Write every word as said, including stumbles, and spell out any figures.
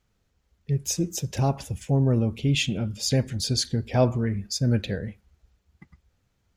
It sits atop the former location of the San Francisco Calvary Cemetery.